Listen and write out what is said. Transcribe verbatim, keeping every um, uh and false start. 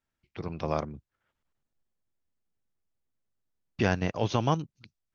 durumdalar mı? Yani o zaman